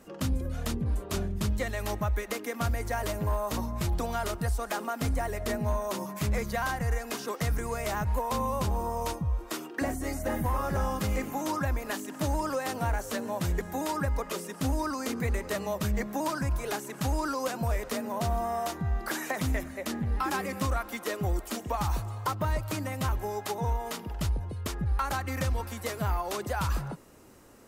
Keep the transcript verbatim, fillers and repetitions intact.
Jelengo pape deke mame jalengo. Tunga lote soda mame jale tengo. Ejare rengusho everywhere I go. Blessings that follow me. Ipulwe mina sipulu engara sengo. Ipulwe koto sipulu ipede tengo. Ipulwe kila sipulu emo etengo. Aradi turaki jengo chupa. Abai kinenga gogo. Aradi remo kijenga oja.